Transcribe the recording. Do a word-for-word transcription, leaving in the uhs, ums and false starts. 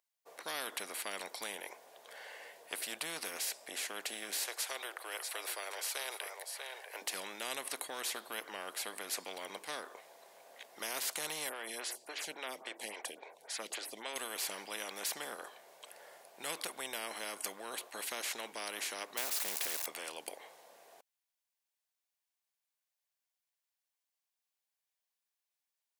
prior to the final cleaning. If you do this, be sure to use six hundred grit for the final sanding until none of the coarser grit marks are visible on the part. Mask any areas that should not be painted, such as the motor assembly on this mirror. Note that we now have the Worth Professional Body Shop masking tape available.